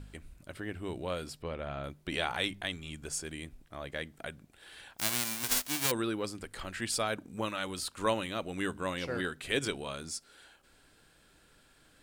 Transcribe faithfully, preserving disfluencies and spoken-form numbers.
I forget who it was, but uh, but yeah, I, I need the city. Like I, I, I mean, Muskego really wasn't the countryside when I was growing up. When we were growing sure. up, when we were kids, it was.